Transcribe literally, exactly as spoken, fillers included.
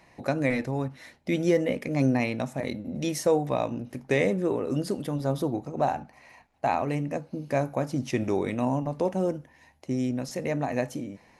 của các nghề thôi. Tuy nhiên ấy, cái ngành này nó phải đi sâu vào thực tế, ví dụ là ứng dụng trong giáo dục của các bạn, tạo lên các các quá trình chuyển đổi nó nó tốt hơn thì nó sẽ đem lại giá trị